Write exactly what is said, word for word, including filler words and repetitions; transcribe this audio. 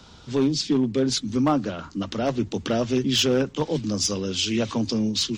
w województwie lubelskim wymaga naprawy, poprawy i że to od nas zależy, jaką tę służbę